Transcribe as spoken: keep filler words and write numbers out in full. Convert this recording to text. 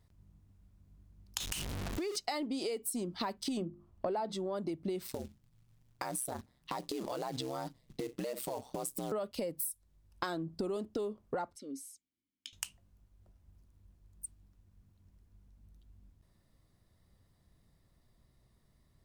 which N B A team Hakeem Olajuwon dey play for? Answer: Hakeem Olajuwon dey play for Houston Rockets and Toronto Raptors.